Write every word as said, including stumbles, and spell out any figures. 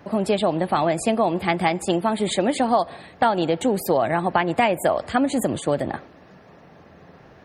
空接受我们的访问，先跟我们谈谈警方是什么时候到你的住所，然后把你带走，他们是怎么说的呢？